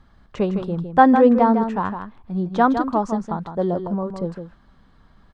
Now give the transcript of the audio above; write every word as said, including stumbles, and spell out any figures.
Train came thundering down the track, and he jumped across in front of the locomotive.